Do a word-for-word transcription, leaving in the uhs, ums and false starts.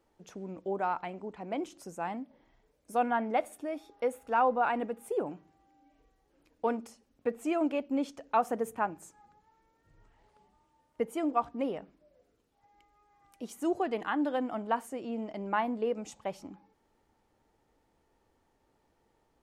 tun oder ein guter Mensch zu sein, sondern letztlich ist Glaube eine Beziehung. Und Beziehung geht nicht aus der Distanz. Beziehung braucht Nähe. Ich suche den anderen und lasse ihn in mein Leben sprechen.